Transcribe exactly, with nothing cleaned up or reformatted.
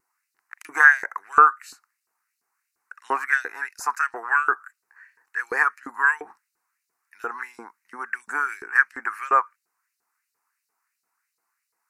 you got works, as long as you got any, some type of work that will help you grow, you know what I mean, you would do good. It'll help you develop